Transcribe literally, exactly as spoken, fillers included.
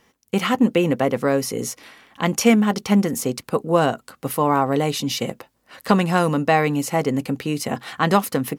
It hadn't been a bed of roses, and Tim had a tendency to put work before our relationship, coming home and burying his head in the computer and often forgetting